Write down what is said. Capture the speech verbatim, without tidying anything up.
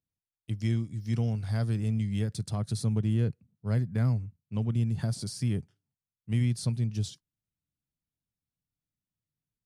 If you if you don't have it in you yet to talk to somebody yet, write it down. Nobody has to see it. Maybe it's something just